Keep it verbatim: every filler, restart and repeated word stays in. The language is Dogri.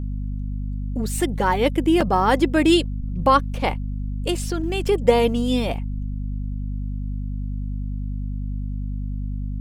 उस गायक दी अबाज बड़ी बक्ख ऐ। एह् सुनने च दयनीय ऐ।